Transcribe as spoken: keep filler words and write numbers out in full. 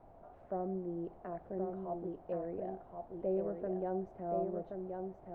from the Akron Copley area. They were from Youngstown, which